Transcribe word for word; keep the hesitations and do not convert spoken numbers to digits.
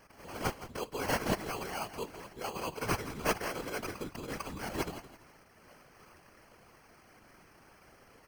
Dopo aver lavorato, lavorò presso il Ministero dell'Agricoltura e Commercio.